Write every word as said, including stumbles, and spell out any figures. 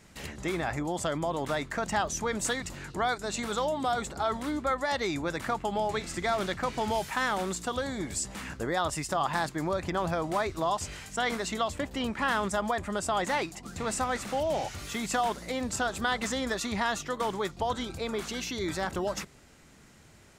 Dina, who also modelled a cut-out swimsuit, wrote that she was almost Aruba ready with a couple more weeks to go and a couple more pounds to lose. The reality star has been working on her weight loss, saying that she lost fifteen pounds and went from a size eight to a size four. She told In Touch magazine that she has struggled with body image issues after watching